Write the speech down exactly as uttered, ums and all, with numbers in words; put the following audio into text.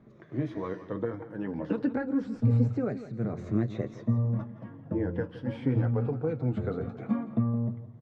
Весело, тогда они в Москве. Ну ты про Грушинский фестиваль собирался начать. Нет, я посвящение, а потом поэтому сказать-то.